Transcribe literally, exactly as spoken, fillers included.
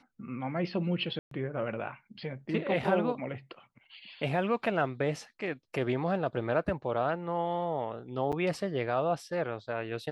no me hizo mucho sentido, la verdad. Sentí Sí, un es poco algo, molesto. es algo que la vez que, que vimos en la primera temporada no, no hubiese llegado a ser. O sea, yo